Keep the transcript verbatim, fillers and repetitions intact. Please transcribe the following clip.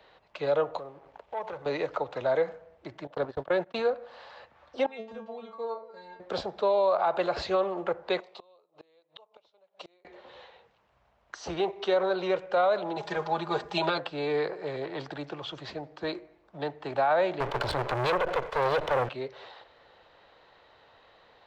quedaron con otras medidas cautelares distintas a la prisión preventiva, y el Ministerio Público eh, presentó apelación respecto de dos personas que, si bien quedaron en libertad, el Ministerio Público estima que eh, el delito es lo suficientemente grave y la imputación también respecto de ellos para que